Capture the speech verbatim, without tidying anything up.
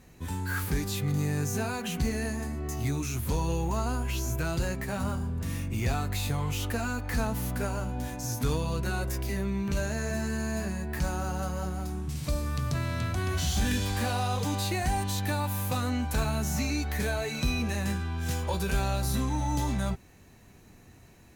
Chwyć mnie za grzbiet, już wołasz z daleka, jak książka Kafka z dodatkiem mleka. Szybka ucieczka w fantazji krainę, od razu na